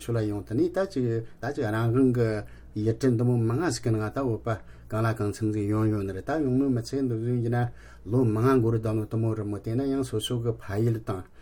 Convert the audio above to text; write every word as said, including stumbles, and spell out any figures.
출라 용더니 다지 다지 안 그런 거 예전도 뭐 망아스케는 갔다 오빠 가라강 성지 용용을 다 용는 맞는데 이제나 로 망한 거를 담는 또 뭐를 못해나 양 소소가 파일다